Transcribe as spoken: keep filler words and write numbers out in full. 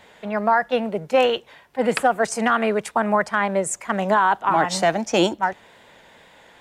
And you're marking the date for the Silver Tsunami, which one more time is coming up on March seventeenth. March